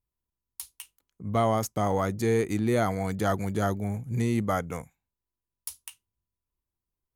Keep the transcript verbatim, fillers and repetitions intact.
Bawers Tower jẹ́ ilé àwọn jagunjagun ní Ìbàdàn.